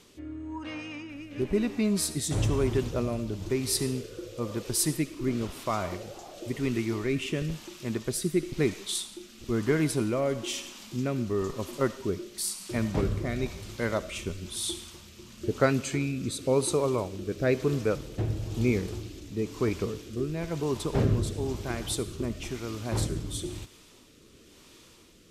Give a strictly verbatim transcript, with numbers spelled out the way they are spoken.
The Philippines is situated along the basin of the Pacific Ring of Fire between the Eurasian and the Pacific plates, where there is a large number of earthquakes and volcanic eruptions. The country is also along the typhoon belt near the equator, vulnerable to almost all types of natural hazards.